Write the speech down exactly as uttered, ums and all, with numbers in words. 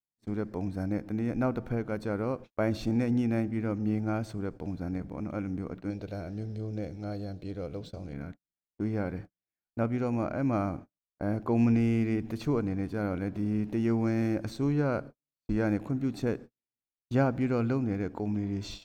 ဆိုတဲ့ပုံစံနဲ့တနည်းနောက်တစ်ဖက်ကကြတော့ပိုင်ရှင်နဲ့ညှိနှိုင်းပြီးတော့မြေငါဆိုတဲ့ပုံစံနဲ့ပေါ့နော်အဲ့လိုမျိုးအတွင်းတလန်အမျိုးမျိုးနဲ့ငါရန်ပြီးတော့လှုပ်ဆောင်နေတာတွေ့ရတယ်နောက်ပြီးတော့မှအဲ့မှာအဲကုမ္ပဏီတွေတချို့အနေနဲ့ကြတော့လေဒီတရားဝင်အစိုးရဒီကနေခွင့်ပြုချက်ရပြီးတော့လုပ်နေတဲ့ကုမ္ပဏီတွေ